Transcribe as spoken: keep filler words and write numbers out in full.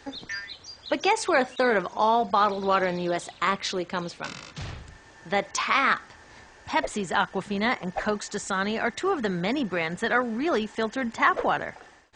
But guess where a third of all bottled water in the U S actually comes from? The tap. Pepsi's Aquafina and Coke's Dasani are two of the many brands that are really filtered tap water.